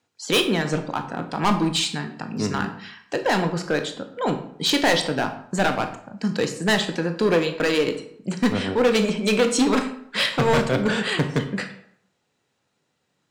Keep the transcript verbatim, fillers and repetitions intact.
средняя зарплата, там обычная, там, не mm-hmm. знаю, тогда я могу сказать, что, ну, считай, что да, зарабатываю. Ну, то есть, знаешь, вот этот уровень проверить, mm-hmm. уровень негатива. Вот.